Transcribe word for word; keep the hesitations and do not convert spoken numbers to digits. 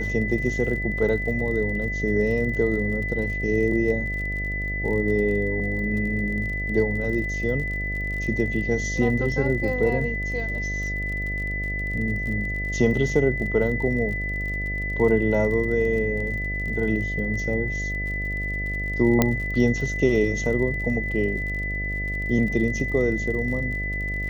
gente que se recupera como de un accidente o de una tragedia o de un de una adicción, si te fijas siempre se recuperan. De adicciones. Uh-huh. Siempre se recuperan como por el lado de religión, ¿sabes? ¿Tú piensas que es algo como que intrínseco del ser humano?